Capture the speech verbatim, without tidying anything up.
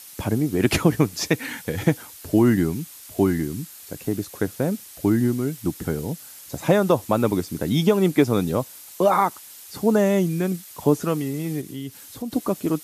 발음이 왜 이렇게 어려운지. 네, 볼륨, 볼륨. 자, 케이비에스 쿨 에프엠 볼륨을 높여요. 자, 사연 더 만나보겠습니다. 이경님께서는요. 으악! 손에 있는 거스름이 이 손톱깎이로